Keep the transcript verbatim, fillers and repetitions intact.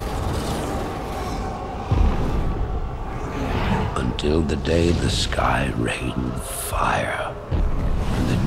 Until the day the sky rained fire.